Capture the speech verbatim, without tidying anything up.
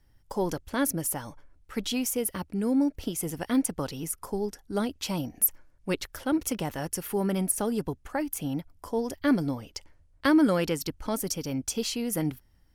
called a plasma cell, produces abnormal pieces of antibodies called light chains, which clump together to form an insoluble protein called amyloid. Amyloid is deposited in tissues and